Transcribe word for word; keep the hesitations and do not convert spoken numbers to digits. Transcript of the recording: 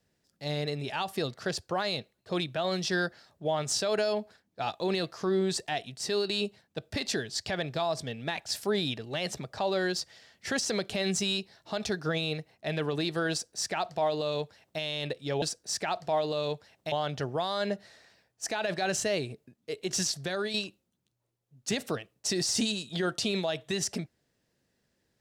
And in the outfield, Chris Bryant, Cody Bellinger, Juan Soto, uh, O'Neal Cruz at utility. The pitchers, Kevin Gausman, Max Fried, Lance McCullers, Tristan McKenzie, Hunter Green, and the relievers, Scott Barlow and Yo Scott Barlow and Juan Duran. Scott, I've got to say, it's just very different to see your team like this.